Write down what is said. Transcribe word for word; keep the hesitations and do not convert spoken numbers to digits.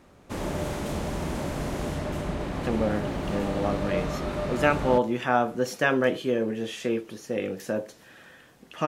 can learn in a lot of ways. For example, you have the stem right here, which is shaped the same, except